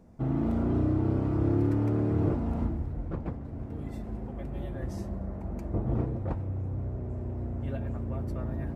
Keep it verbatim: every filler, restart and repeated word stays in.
Wih, komennya guys, gila enak banget suaranya.